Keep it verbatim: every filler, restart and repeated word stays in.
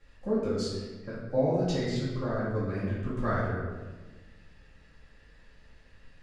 Porthos had all the taste and pride of a landed proprietor.